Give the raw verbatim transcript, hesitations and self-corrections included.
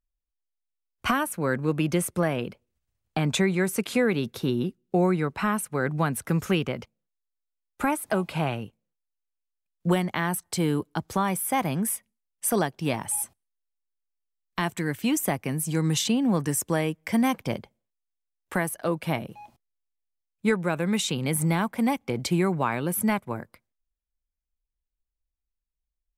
Password will be displayed. Enter your security key or your password once completed. Press OK. When asked to apply settings, select Yes. After a few seconds, your machine will display Connected. Press OK. Your Brother machine is now connected to your wireless network.